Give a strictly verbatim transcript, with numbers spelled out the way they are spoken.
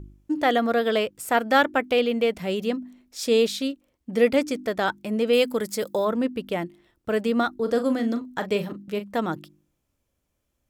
വരുംതലമുറകളെ സർദാർ പട്ടേലിന്റെ ധൈര്യം, ശേഷി, ദൃഢചിത്തത എന്നിവയെക്കുറിച്ച് ഓർമ്മിപ്പിക്കാൻ പ്രതിമ ഉതകുമെന്നും അദ്ദേഹം വ്യക്തമാക്കി.